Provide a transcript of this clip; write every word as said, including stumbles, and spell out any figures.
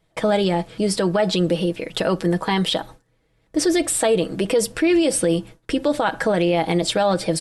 Caleria used a wedging behavior to open the clamshell. This was exciting because previously, people thought Caleria and its relatives